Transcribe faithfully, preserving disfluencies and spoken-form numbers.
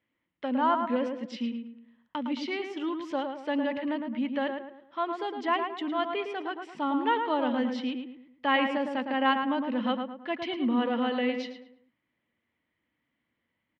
तनावग्रस्त छी आ विशेष रूपसँ संगठनक भीतर हमसभ जाहि चुनौती सभक सामना कऽ रहल छी ताहिसँ सकारात्मक रहब कठिन भऽ रहल अछि।